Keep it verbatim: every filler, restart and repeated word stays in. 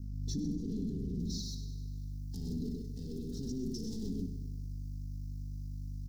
two players, and a cover drawing.